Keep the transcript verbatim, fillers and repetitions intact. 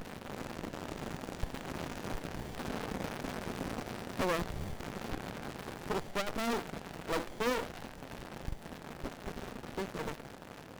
Okay. Put a strap out, like this. This over.